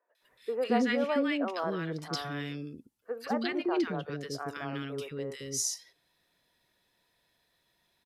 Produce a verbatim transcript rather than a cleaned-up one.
Because I feel like, like a lot of the time, because I think we talked about this, if I'm not okay with this.